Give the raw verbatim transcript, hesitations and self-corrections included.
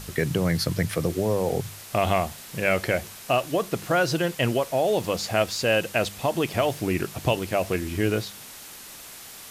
look at doing something for the world. Uh-huh. Yeah, okay. Uh, what the president and what all of us have said as public health leader, a public health leader, did you hear this?